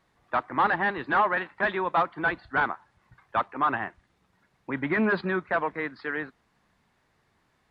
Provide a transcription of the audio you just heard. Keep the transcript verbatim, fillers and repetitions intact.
Doctor Monahan is now ready to tell you about tonight's drama. Doctor Monahan. We begin this new Cavalcade series